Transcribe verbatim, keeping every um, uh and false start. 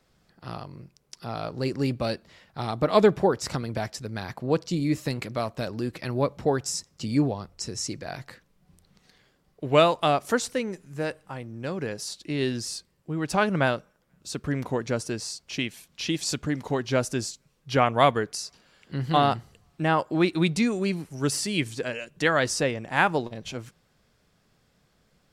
um, uh, lately, but uh, but other ports coming back to the Mac. What do you think about that, Luke? And what ports do you want to see back? Well, uh, first thing that I noticed is we were talking about Supreme Court Justice Chief Chief Supreme Court Justice John Roberts. Mm-hmm. Uh, now we we do we've received, uh, dare I say, an avalanche of